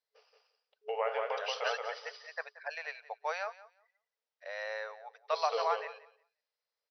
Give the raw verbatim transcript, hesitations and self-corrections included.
وبعدين برضه اشتغلت انت بتحلل البقايا آه وبتطلع طبعا